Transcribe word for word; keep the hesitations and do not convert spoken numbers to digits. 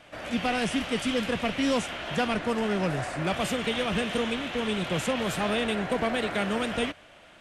Y para decir que Chile en tres partidos ya marcó nueve goles. La pasión que llevas dentro minuto a minuto. Somos A D N en Copa América noventa y uno.